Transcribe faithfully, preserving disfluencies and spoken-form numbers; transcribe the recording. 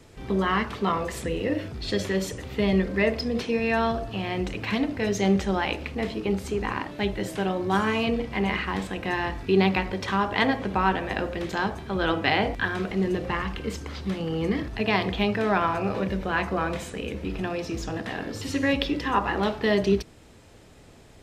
black long sleeve. It's just this thin ribbed material, and it kind of goes into like, I don't know if you can see that, like this little line, and it has like a V-neck at the top and at the bottom. It opens up a little bit, um, and then the back is plain. Again, can't go wrong with a black long sleeve. You can always use one of those. Just a very cute top. I love the detail.